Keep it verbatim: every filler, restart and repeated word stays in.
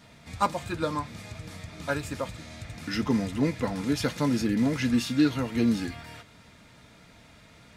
à portée de la main. Allez, c'est parti. Je commence donc par enlever certains des éléments que j'ai décidé de réorganiser.